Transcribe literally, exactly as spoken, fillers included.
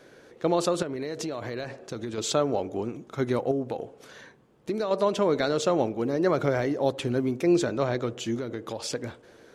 咁我手上面呢一支樂器咧就叫做雙簧管，佢叫 oboe。點解我當初會揀咗雙簧管咧？因為佢喺樂團裏面經常都係一個主角嘅角色啊。